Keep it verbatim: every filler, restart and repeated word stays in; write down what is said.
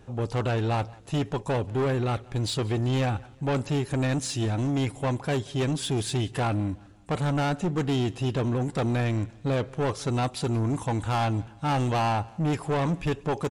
บ่เท่าใดรัฐที่ประกอบด้วยรัฐเพนซิลเวเนียบ่อนที่คะแนนเสียงมีความใกล้เคียงสูสีกันประธานาธิบดีที่ดำรงตำแหน่งและพวกสนับสนุนของทานอ้างว่ามีความผิดปก